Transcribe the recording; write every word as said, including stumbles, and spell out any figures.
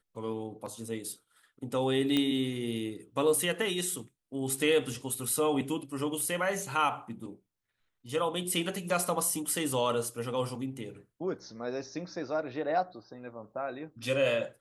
Como eu posso dizer isso? Então ele balanceia até isso, os tempos de construção e tudo, para o jogo ser mais rápido. Geralmente você ainda tem que gastar umas cinco, seis horas para jogar o jogo inteiro. Putz, mas é cinco, seis horas direto sem levantar ali? Direto.